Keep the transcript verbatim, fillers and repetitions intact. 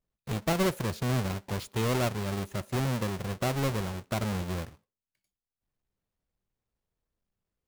El padre Fresneda costeó la realización del retablo del altar mayor.